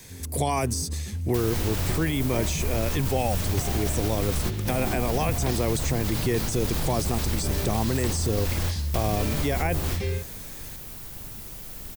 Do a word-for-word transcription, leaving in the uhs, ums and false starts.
quads were were pretty much uh, involved with with a lot of, and a lot of times I was trying to get uh, the quads not to be so dominant. So um, yeah, I